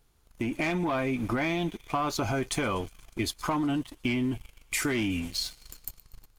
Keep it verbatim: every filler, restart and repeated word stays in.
The Amway Grand Plaza Hotel is prominent in trees.